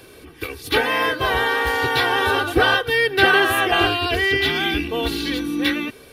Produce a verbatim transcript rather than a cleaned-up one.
Spread love from the sky.